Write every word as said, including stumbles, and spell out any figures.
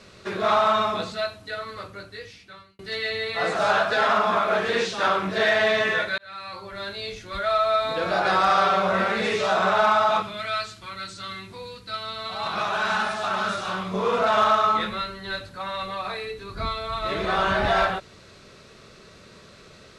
Asatyam apratishtam te Asatyam apratishtam te Jagadahuranishwara Jagadahuranishwara Aparaspara sambhutam Aparaspara sambhutam Yamanyat kama aitukam Yamanyat